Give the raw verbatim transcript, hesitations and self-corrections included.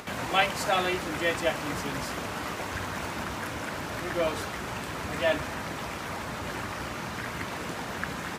Mike Scully from J T Atkinson's. Here goes again.